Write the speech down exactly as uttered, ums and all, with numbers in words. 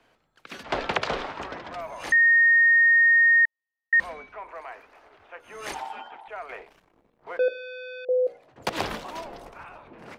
Bravo is compromised. Securing objective Charlie. We're